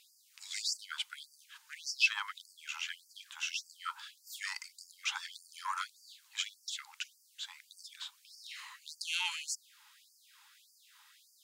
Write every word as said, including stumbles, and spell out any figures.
positivas, pero eso se llama quinientos sesenta y dos positiva y ve en quinientos años y ahora y eso es mucho. Sí, gracias.